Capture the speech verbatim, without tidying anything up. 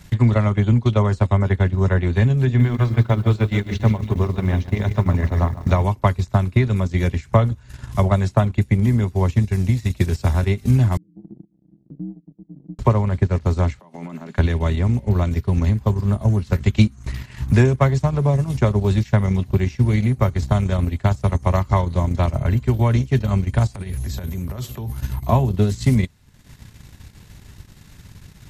کوم ګران اوریدونکو د وایس اف امریکا ډیو رادیو د نن د جمعې ورځ د کال دوه زره یوویشتم اکتوبر د میاشتې اتمه نیټه ده. دا وخت پاکستان کې د مازدیګر شپږ، افغانستان کې پنځه نیمې او په واشنگټن ډي سي کې د سهارې نهه. خبرونه کې درته زه اشفاق مومن هرکلی وایم. وړاندې کوم مهم خبرونه. اول سرټکي د پاکستان د بهرنیو چارو وزیر شاه محمود قریشي ویلي پاکستان د امریکا سره پراخه او دوامداره اړیکې غواړي چې د امریکا سره اقتصادي مرستو او د سیمې